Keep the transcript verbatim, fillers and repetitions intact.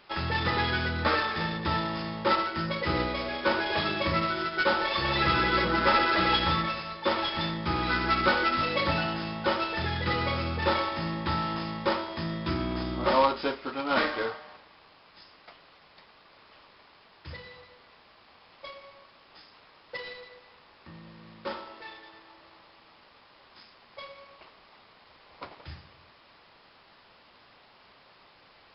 Well, that's it for tonight, there.